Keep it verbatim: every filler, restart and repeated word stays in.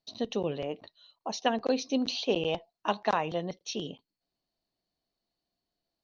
Nadolig os nag oes dim lle ar gael yn y tŷ.